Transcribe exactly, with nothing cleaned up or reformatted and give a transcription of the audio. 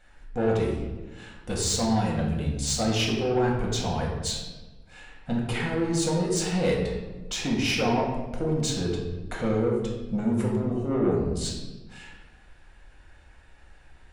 body, the sign of an insatiable appetite, and carries on its head two sharp, pointed, curved, movable horns.